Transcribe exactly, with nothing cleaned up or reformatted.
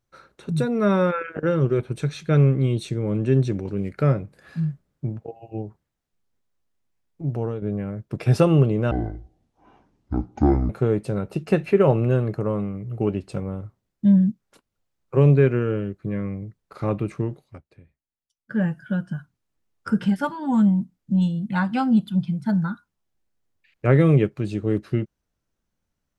첫째 음, 날은 우리가 도착 시간이 지금 언젠지 모르니까 음, 뭐 뭐라 해야 되냐 뭐 개선문이나 그 있잖아 티켓 필요 없는 그런 곳 있잖아 음, 그런 데를 그냥 가도 좋을 것 같아. 그래, 그러자. 그 개선문이 야경이 좀 괜찮나? 야경 예쁘지 거기 불